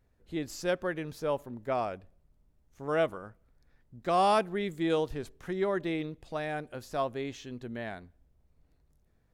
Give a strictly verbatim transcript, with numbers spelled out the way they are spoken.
he had separated himself from God forever, God revealed his preordained plan of salvation to man.